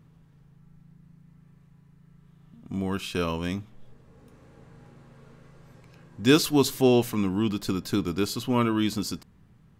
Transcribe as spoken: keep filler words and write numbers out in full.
More shelving. This was full from the Ruler to the Tutor. This is one of the reasons that